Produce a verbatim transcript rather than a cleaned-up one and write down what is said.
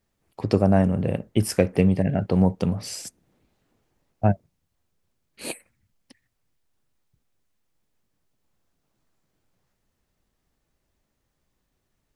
ことがないので、いつか行ってみたいなと思ってます。はい。